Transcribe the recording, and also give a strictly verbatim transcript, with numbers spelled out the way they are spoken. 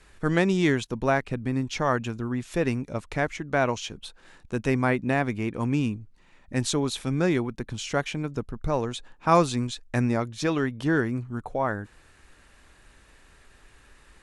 For many years, the Black had been in charge of the refitting of captured battleships that they might navigate Omi, and so was familiar with the construction of the propellers, housings, and the auxiliary gearing required.